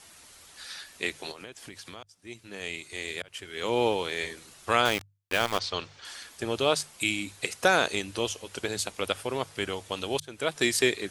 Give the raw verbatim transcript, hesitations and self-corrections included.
eh, como Netflix, Max, Disney, eh, H B O, eh, Prime, Amazon. Tengo todas y está en dos o tres de esas plataformas, pero cuando vos entras te dice